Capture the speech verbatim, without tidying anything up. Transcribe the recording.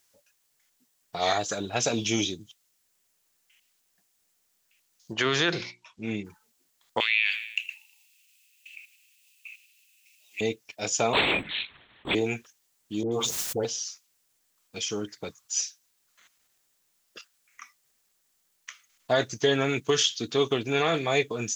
آه هسأل هسأل جوجل. جوجل امم make a sound when you press a shortcut. Type to turn on push to talk or turn on mic on